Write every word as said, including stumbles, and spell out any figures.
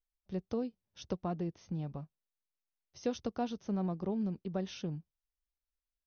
плитой, что падает с неба. Все, что кажется нам огромным и большим,